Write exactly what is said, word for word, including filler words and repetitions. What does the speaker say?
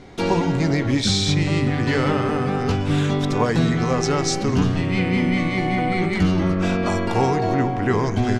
Полнены бессилья, в твои глаза струил огонь влюбленных